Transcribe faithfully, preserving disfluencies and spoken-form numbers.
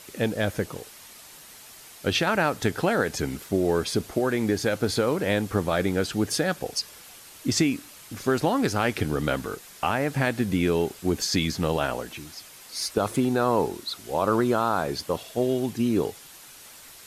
and ethical. A shout out to Claritin for supporting this episode and providing us with samples. You see, for as long as I can remember, I have had to deal with seasonal allergies. Stuffy nose, watery eyes, the whole deal.